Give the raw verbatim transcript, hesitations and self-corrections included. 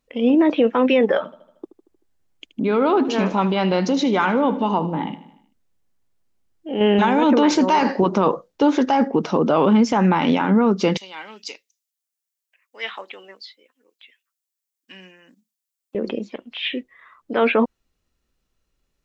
诶，那挺方便的。牛肉挺那方便的，就是羊肉不好买，羊嗯，那就肉都是带买牛肉。骨头，都是带骨头的。我很想买羊肉卷成羊肉卷。我也好久没有吃羊肉卷，嗯。有点想吃。到时候。